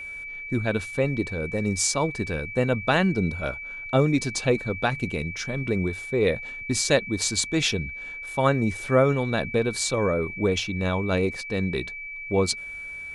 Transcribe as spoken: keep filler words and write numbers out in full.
who had offended her, then insulted her, then abandoned her, only to take her back again, trembling with fear, beset with suspicion, finally thrown on that bed of sorrow where she now lay extended, was